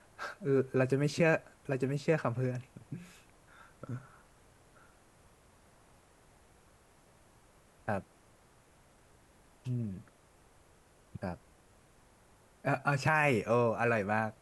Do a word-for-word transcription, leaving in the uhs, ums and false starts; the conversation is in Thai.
เออเราจะไม่เชื่อเราจะไม่เชื่อคำเพื่อนครับอืมครับเออเออใช่โอ้อร่อยมาก